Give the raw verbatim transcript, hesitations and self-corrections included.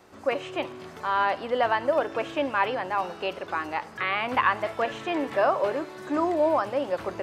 Question இதில் வந்து ஒரு கொஸ்டின் மாதிரி வந்து அவங்க கேட்டிருப்பாங்க. அண்ட் அந்த கொஸ்டினுக்கு ஒரு க்ளூவும் வந்து இங்கே கொடுத்து